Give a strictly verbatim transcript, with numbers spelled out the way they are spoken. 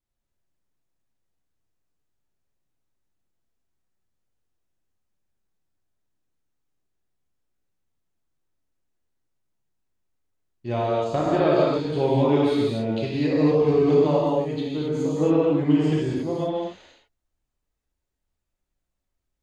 Ya sen birazcık zorbalıyorsun yani. Kediyi alıp yorganın altına geçip böyle sızlarak uyumayı seviyorsun ama